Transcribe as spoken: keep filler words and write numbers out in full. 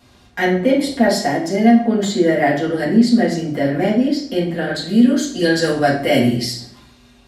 En temps passats eren considerats organismes intermedis entre els virus i els eubacteris.